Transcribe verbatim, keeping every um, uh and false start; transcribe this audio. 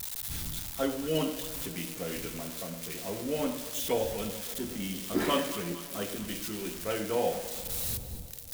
I want to be proud of my country. I want Scotland to be a country I can be truly proud of.